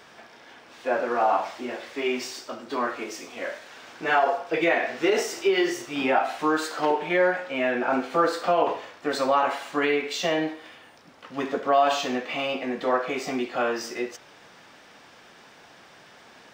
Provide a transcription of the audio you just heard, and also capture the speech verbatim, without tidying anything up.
feather off the face of the door casing here. Now, again, this is the uh, first coat here, and on the first coat, there's a lot of friction with the brush and the paint and the door casing because it's